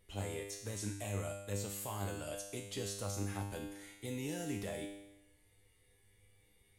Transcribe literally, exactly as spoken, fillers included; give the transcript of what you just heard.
play it, there's an error, there's a file alert, it just doesn't happen. In the early day,